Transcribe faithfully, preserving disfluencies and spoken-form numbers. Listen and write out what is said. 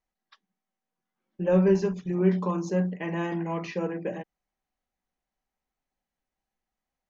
Love is a fluid concept and I am not sure if